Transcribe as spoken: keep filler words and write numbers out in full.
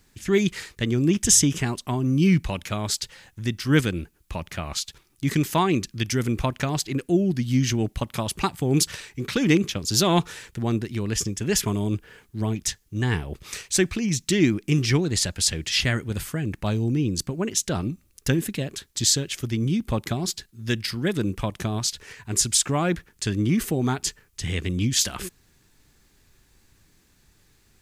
Three, then you'll need to seek out our new podcast, The Driven Podcast. You can find The Driven Podcast in all the usual podcast platforms, including, chances are, the one that you're listening to this one on right now. So please do enjoy this episode, share it with a friend by all means. But when it's done, don't forget to search for the new podcast, The Driven Podcast, and subscribe to the new format to hear the new stuff.